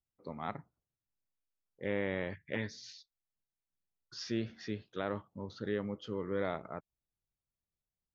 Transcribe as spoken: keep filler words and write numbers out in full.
tomar. Eh, es, sí, sí, claro, me gustaría mucho volver a, a